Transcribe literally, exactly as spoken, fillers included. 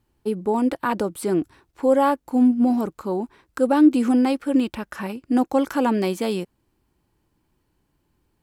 Bond आदबजों फोड़ा कुम्भ महरखौ गोबां दिहुननायफोरनि थाखाय नकल खालामनाय जायो।